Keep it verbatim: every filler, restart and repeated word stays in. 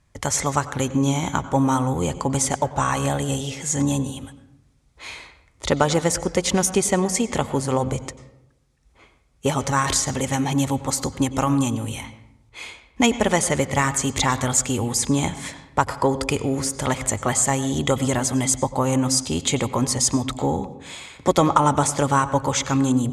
Ta slova klidně a pomalu, jako by se opájel jejich zněním. Třeba, že ve skutečnosti se musí trochu zlobit. Jeho tvář se vlivem hněvu postupně proměňuje. Nejprve se vytrácí přátelský úsměv, pak koutky úst lehce klesají do výrazu nespokojenosti či dokonce smutku, potom alabastrová pokožka mění